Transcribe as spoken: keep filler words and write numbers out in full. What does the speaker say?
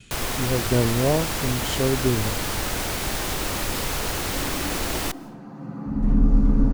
You have done well in so doing.